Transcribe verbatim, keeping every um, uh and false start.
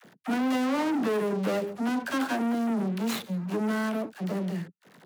Malewa obedo dek ma kaka nen Mogadishu gimaro adada.